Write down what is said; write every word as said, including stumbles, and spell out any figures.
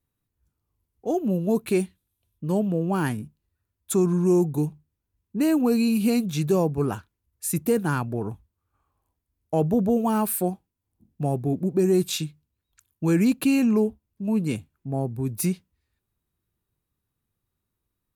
ụmụ nwoke na ụmụ nwanyị toruru ogo na-enweghị ihe njide ọbụla site n'agbụrụ, ọbụbụ nwa afọ ma ọ bụ okpukperechi nwere ike ịlụ nwunye ma ọ bụ di.